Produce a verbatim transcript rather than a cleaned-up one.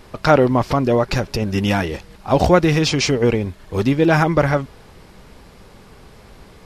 قرار ما فان دوا كابتن دنياية أو خوادي هشو شعورين ودي فيلا هم برهف